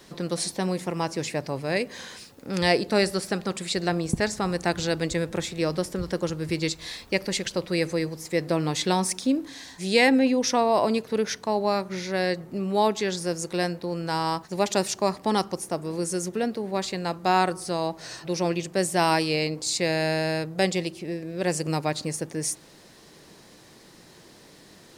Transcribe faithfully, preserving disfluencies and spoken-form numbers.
do systemu informacji oświatowej i to jest dostępne oczywiście dla ministerstwa. My także będziemy prosili o dostęp do tego, żeby wiedzieć, jak to się kształtuje w województwie dolnośląskim. Wiemy już o, o niektórych szkołach, że młodzież ze względu na, zwłaszcza w szkołach ponadpodstawowych, ze względu właśnie na bardzo dużą liczbę zajęć, będzie rezygnować niestety z